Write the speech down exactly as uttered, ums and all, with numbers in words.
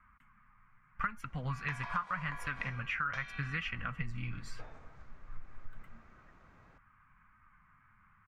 Principles is a comprehensive and mature exposition of his views.